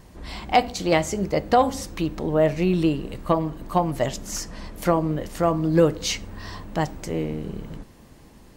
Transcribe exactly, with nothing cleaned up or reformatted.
Actually, I think that those people were really com converts from, from Lodz, but uh,